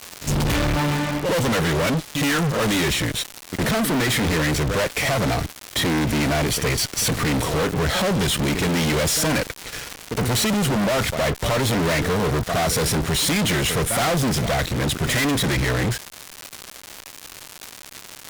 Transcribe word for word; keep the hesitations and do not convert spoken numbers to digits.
Welcome, everyone. Here are the issues. The confirmation hearings of Brett Kavanaugh to the United States Supreme Court were held this week in the U S Senate. The proceedings were marked by partisan rancor over process and procedures for thousands of documents pertaining to the hearings,